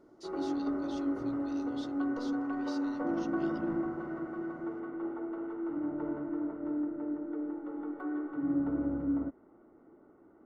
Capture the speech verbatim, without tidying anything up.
y su educación fue cuidadosamente supervisada por su padre.